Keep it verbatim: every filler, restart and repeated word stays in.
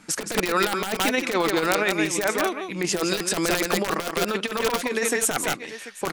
Es que prendieron la máquina y que volvieron a reiniciarlo y me hicieron el examen ahí como rápido. No, yo no confío en ese examen,